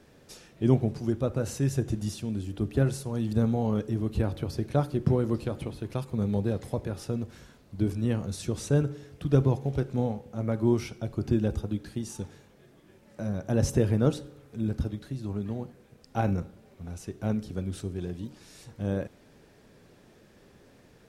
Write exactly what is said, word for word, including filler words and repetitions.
Et donc on ne pouvait pas passer cette édition des Utopiales sans évidemment euh, évoquer Arthur C. Clarke. Et pour évoquer Arthur C. Clarke, on a demandé à trois personnes de venir sur scène. Tout d'abord, complètement à ma gauche, à côté de la traductrice euh, Alastair Reynolds, la traductrice dont le nom est Anne. Voilà, c'est Anne qui va nous sauver la vie. Euh,